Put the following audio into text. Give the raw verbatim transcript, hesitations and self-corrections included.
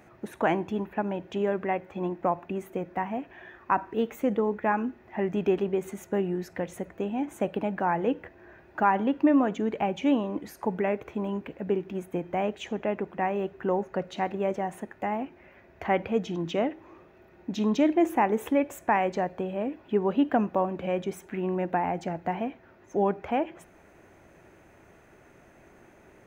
उसको anti inflammatory और blood thinning properties देता है। आप एक से दो ग्राम हल्दी डेली बेसिस पर यूज़ कर सकते हैं। सेकेंड है गार्लिक। गार्लिक में मौजूद एजुइन उसको ब्लड थिनिंग एबिलिटीज़ देता है। एक छोटा टुकड़ा एक क्लोव कच्चा लिया जा सकता है। थर्ड है जिंजर। जिंजर में सैलिसिलेट्स पाए जाते हैं, ये वही कंपाउंड है जो एस्पिरिन में पाया जाता है। फोर्थ है